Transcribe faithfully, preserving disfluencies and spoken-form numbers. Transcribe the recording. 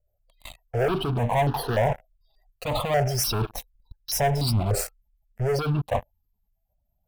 Route de Grande Croix, quatre-vingt-dix-sept, cent dix-neuf, Vaux-Habitants.